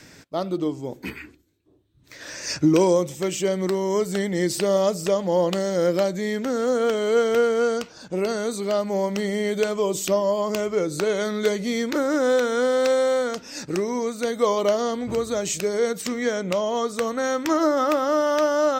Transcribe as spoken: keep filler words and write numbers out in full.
بند دوم لطفش امروزی نیست از زمان قدیمه، رزقم امیده و صاحب زندگیمه، روزگارم گذشته توی ناز و نعمت،